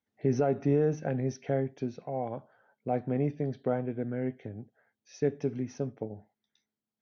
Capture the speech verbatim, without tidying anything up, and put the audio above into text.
His ideas and his characters are, like many things branded American, deceptively simple.